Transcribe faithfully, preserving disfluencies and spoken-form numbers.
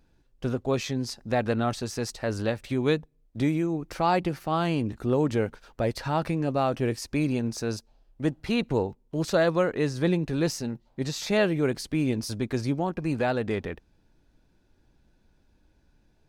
to the questions that the narcissist has left you with? Do you try to find closure by talking about your experiences with people? Whosoever is willing to listen, you just share your experiences because you want to be validated.